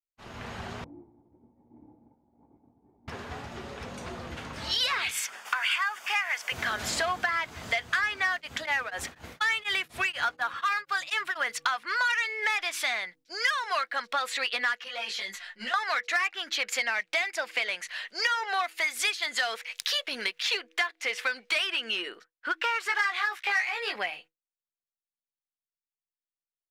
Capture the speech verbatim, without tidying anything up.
Yes! Our healthcare has become so bad that I now declare us finally free of the harmful influence of modern medicine. No more compulsory inoculations, no more tracking chips in our dental fillings, no more physician's oath keeping the cute doctors from dating you. Who cares about healthcare anyway?